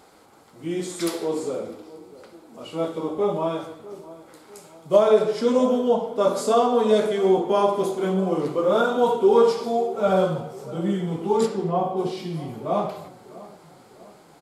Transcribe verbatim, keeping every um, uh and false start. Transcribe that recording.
вісю озер. Наш вектор ОП має. Далі, що робимо? Так само, як і у випадку з прямою. Беремо точку М, довільну точку на площині. Да?